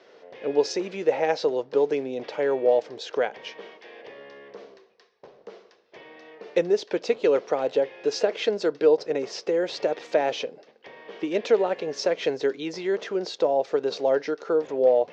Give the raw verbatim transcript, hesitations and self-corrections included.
and will save you the hassle of building the entire wall from scratch. In this particular project, the sections are built in a stair-step fashion. The interlocking sections are easier to install for this larger curved wall